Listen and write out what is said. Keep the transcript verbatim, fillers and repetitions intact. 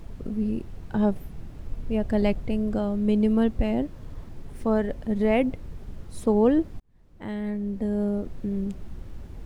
we have we are collecting a minimal pair for red, soul, and uh, mm,